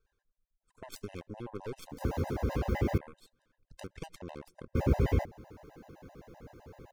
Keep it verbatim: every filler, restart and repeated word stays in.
Of course, we have no relations with the Romans to patronate the